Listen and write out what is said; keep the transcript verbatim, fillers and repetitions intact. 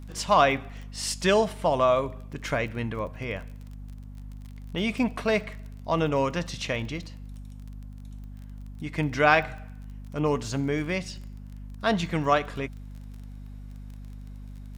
type still follow the trade window up here. Now you can click on an order to change it. You can drag an order to move it, and you can right click